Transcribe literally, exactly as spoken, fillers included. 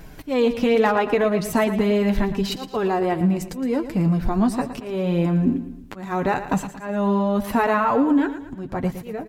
Y ahí es que la Biker Oversight de, de Frankie Shop o la de Acne Studios, que es muy famosa, que pues ahora ha sacado Zara una, muy parecida,